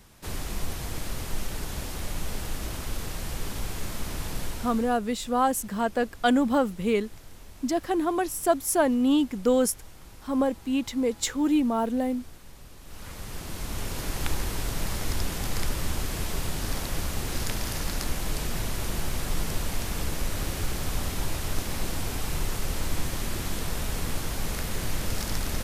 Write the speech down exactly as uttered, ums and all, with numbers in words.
हमरा विश्वासघातक अनुभव भेल जखन हमर सबसँ नीक दोस्त हमर पीठमे छुरी मारलनि।